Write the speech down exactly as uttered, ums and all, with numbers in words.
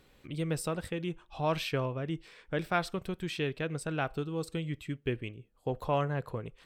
یه مثال خیلی هارشه ولی ولی فرض کن تو تو شرکت مثلا لپتاپ باز کن یوتیوب ببینی، خب کار نکنی،